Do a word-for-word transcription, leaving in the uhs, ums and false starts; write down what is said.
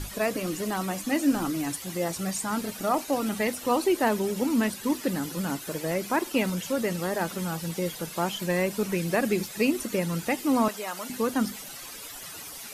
Raidījuma zināmais nezināmajā studijā mēs Sandra Kropa un pēc klausītāju lūgumu mēs turpinām runāt par vēja parkiem, un šodien vairāk runāsim tieši par pašu vēja turbīnu darbības principiem un tehnoloģijām, un, protams,